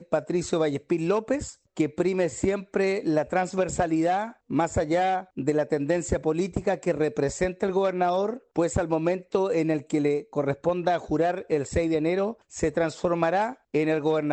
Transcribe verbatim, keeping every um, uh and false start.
Patricio Vallespín López, que prime siempre la transversalidad más allá de la tendencia política que representa el gobernador, pues al momento en el que le corresponda jurar el seis de enero se transformará en el gobernador